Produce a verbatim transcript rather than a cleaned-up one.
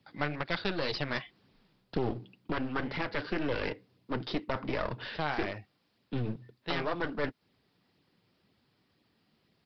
มันมันก็ขึ้นเลยใช่ไหมถูกมันมันแทบจะขึ้นเลยมันคิดแป๊บเดียวใช่อืมแต่ว่ามันเป็น